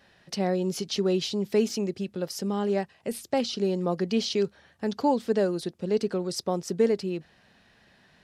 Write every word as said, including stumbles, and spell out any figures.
humanitarian situation facing the people of Somalia, especially in Mogadishu, and called for those with political responsibility